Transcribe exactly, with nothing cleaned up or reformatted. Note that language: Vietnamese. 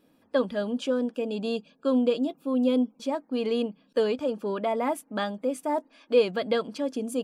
Tổng thống John Kennedy cùng đệ nhất phu nhân Jacqueline tới thành phố Dallas, bang Texas để vận động cho chiến dịch